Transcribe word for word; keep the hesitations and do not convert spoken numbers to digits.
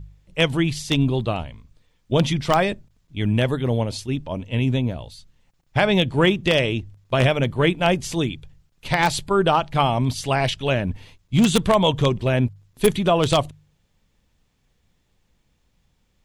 Every single dime. Once you try it, you're never going to want to sleep on anything else. Having a great day by having a great night's sleep. Casper.com slash Glenn. Use the promo code Glenn. fifty dollars off.